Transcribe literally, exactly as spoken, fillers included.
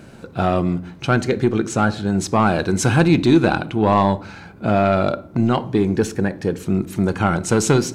um, trying to get people excited and inspired. And so how do you do that while uh, not being disconnected from, from the current? So, so